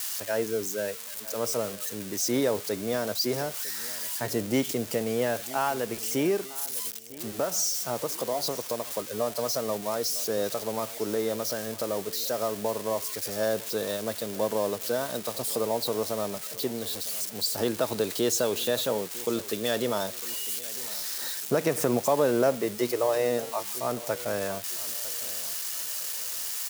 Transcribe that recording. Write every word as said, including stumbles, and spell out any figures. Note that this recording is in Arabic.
انك عايزه ازاي. انت مثلا البي سي او التجميع نفسها هتديك امكانيات اعلى بكتير، بس هتفقد عنصر التنقل. اللي هو انت مثلا لو عايز تاخده معاك كليه، مثلا انت لو بتشتغل بره في كافيهات اماكن بره ولا بتاع، انت هتفقد العنصر ده تماما. اكيد مش مستحيل تاخد الكيسه والشاشه وكل التجميع دي معاك. لكن في المقابل اللاب بيديك اللي هو ايه، عندك